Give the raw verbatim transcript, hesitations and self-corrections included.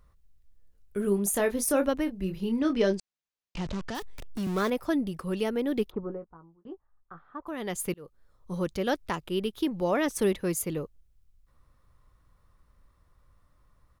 Room ছাৰ্ভিচৰ বাবে বিভিন্ন ব্যঞ্জনৰ সংখ্যা থকা ইমান এখন দীঘলীয়া মেনু দেখিবলৈ পাম বুলি আশা কৰা নাছিলোঁ। হোটেলত তাকেই দেখি বৰ আচৰিত হৈছিলোঁ।